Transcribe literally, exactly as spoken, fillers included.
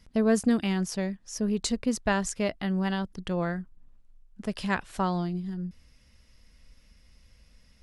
There was no answer, so he took his basket and went out the door, the cat following him.